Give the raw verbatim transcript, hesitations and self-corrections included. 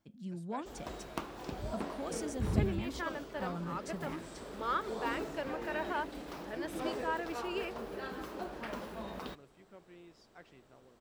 you want it. Of course, there's a financial element to that. मां bank कर्मकरः धनस्वीकारविषये